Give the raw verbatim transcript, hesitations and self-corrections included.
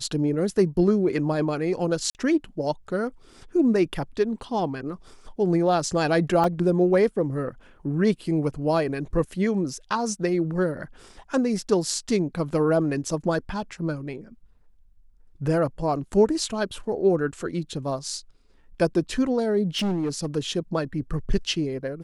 misdemeanors, they blew in my money on a streetwalker whom they kept in common. Only last night I dragged them away from her, reeking with wine and perfumes as they were, and they still stink of the remnants of my patrimony." Thereupon forty stripes were ordered for each of us, that the tutelary genius of the ship might be propitiated.